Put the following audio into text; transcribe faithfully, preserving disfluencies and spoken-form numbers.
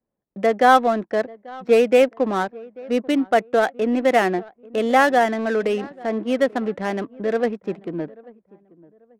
ദഗാവോൻകർ, ജയ്ദേവ് കുമാർ, വിപിൻ പട്വ എന്നിവരാണ് എല്ലാ ഗാനങ്ങളുടെയും സംഗീത സംവിധാനം നിർവഹിച്ചിരിക്കുന്നത്.